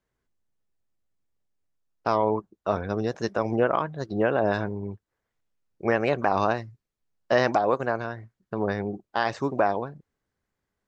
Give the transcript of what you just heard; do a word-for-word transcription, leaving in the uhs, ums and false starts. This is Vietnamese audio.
Tao ờ tao nhớ tao không nhớ rõ, tao chỉ nhớ là thằng Nguyên Anh ghét thằng Bào thôi. Ê, thằng Bào quét Nguyên Anh thôi, xong rồi ai xuống thằng Bào á.